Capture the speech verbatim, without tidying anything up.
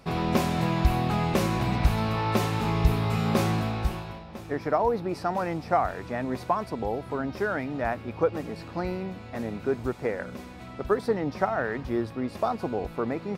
There should always be someone in charge and responsible for ensuring that equipment is clean and in good repair. The person in charge is responsible for making